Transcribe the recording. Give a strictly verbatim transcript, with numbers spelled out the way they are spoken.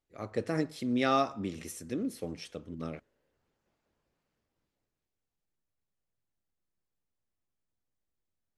Hakikaten kimya bilgisi değil mi sonuçta bunlar?